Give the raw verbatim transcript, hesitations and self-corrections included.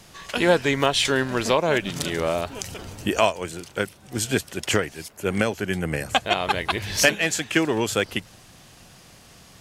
You had the mushroom risotto, didn't you? Uh... Yeah, oh, it was, a, it was just a treat. It uh, melted in the mouth. Oh, magnificent. And, and St Kilda also kicked